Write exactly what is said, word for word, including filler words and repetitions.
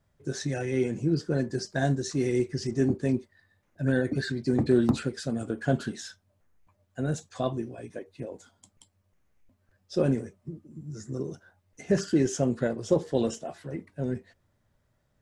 the C I A, and he was going to disband the C I A because he didn't think America should be doing dirty tricks on other countries. And that's probably why he got killed. So anyway, this little history is some crap. It's so full of stuff, right? I mean,